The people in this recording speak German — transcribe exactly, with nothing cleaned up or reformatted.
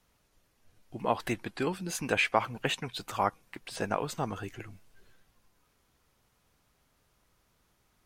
Um auch den Bedürfnissen der Schwachen Rechnung zu tragen, gibt es eine Ausnahmeregelung.